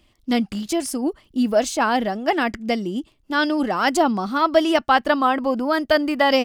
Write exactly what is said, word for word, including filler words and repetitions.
ನನ್ ಟೀಚರ್ಸು ಈ ವರ್ಷ ರಂಗನಾಟಕ್ದಲ್ಲಿ ನಾನು ರಾಜ ಮಹಾಬಲಿಯ ಪಾತ್ರ ಮಾಡ್ಬೋದು ಅಂತಂದಿದಾರೆ.